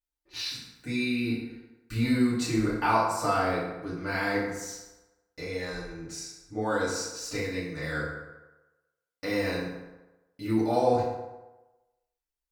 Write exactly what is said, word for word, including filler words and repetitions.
the view to outside with Mags and Morris standing there, and you all